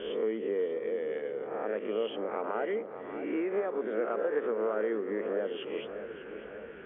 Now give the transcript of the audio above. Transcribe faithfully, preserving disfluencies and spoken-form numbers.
είχε ανακοινώσει με χαμάρι ήδη από τις δεκαπέντε Φεβρουαρίου δύο χιλιάδες είκοσι.